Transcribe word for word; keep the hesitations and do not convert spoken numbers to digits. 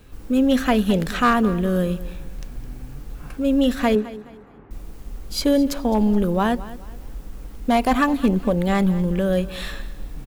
ไม่มีใครเห็นค่าหนูเลยไม่มีใครชื่นชมหรือว่าแม้กระทั่งเห็นผลงานของหนูเลย